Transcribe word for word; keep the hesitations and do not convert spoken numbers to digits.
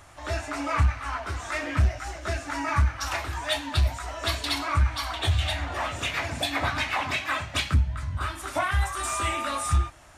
This is my house, and this, this is my house, and this, this is my house, and this, this is my house. I'm surprised to see this.